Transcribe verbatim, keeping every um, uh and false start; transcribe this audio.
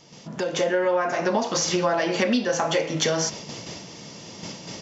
the general one like the more specific one like you can meet the subject teachers